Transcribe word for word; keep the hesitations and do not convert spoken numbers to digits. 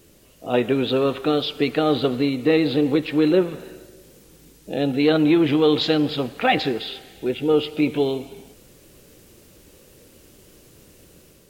I do so, of course, because of the days in which we live and the unusual sense of crisis which most people